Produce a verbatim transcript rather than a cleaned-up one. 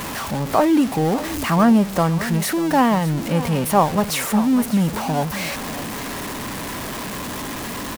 어, 떨리고 당황했던 그 순간에 대해서 What's wrong with me, Paul?